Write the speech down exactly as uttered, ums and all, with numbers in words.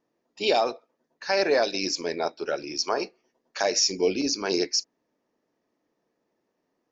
Tial kaj realismaj, naturalismaj kaj simbolismaj eksperimentoj.